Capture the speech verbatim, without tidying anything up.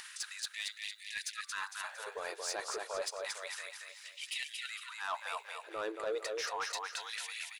I have sacrificed everything. He can't live without me, and I am going to try to die for him.